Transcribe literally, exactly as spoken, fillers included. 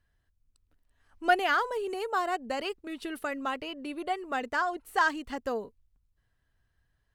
મને આ મહિને મારા દરેક મ્યુચ્યુઅલ ફંડ માટે ડિવિડન્ડ મળતાં ઉત્સાહિત હતો.